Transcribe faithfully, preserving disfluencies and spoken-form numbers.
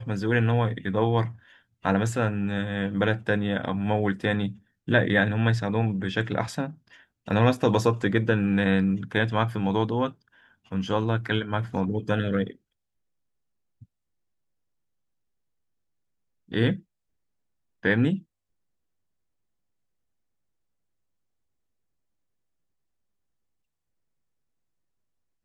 مسؤول إن هو يدور على مثلا آه، بلد تانية أو ممول تاني، لا يعني هم يساعدوهم بشكل أحسن. أنا والله أصلا اتبسطت جدا إن إن اتكلمت معاك في الموضوع دوت، وإن شاء الله أتكلم معاك في موضوع تاني قريب. إيه؟ فاهمني؟